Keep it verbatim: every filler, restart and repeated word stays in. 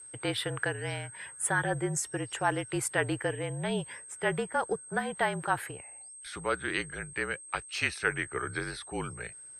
Meditation कर रहे हैं, सारा दिन स्पिरिचुअलिटी स्टडी कर रहे हैं, नहीं, स्टडी का उतना ही टाइम काफी है। सुबह जो एक घंटे में अच्छी स्टडी करो, जैसे स्कूल में